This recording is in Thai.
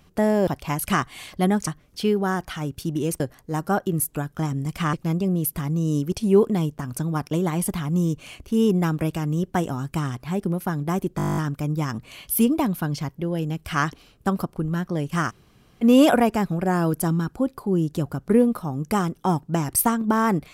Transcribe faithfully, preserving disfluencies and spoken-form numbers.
พอดแคสต์ค่ะแล้วนอกจากชื่อว่าไทย พี บี เอส แล้วก็ Instagram นะคะจากนั้นยังมีสถานีวิทยุในต่างจังหวัดหลายๆสถานีที่นำรายการนี้ไปออกอากาศให้คุณผู้ฟังได้ติดตามกันอย่างเสียงดังฟังชัดด้วยนะคะต้องขอบคุณมากเลยค่ะวันนี้รายการของเราจะมาพูดคุยเกี่ยวกับเรื่องของการออกแบบสร้างบ้าน